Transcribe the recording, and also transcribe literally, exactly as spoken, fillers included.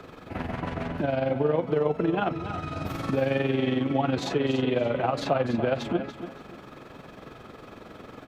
Uh, we're, they're opening up. They want to see uh, outside investment.